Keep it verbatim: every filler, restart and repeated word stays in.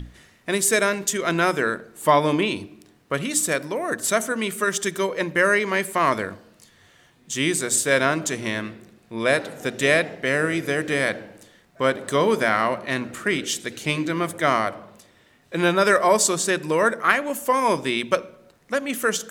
And he said unto another, Follow me. But he said, Lord, suffer me first to go and bury my father. Jesus said unto him, Let the dead bury their dead, but go thou and preach the kingdom of God. And another also said, Lord, I will follow thee, but let me first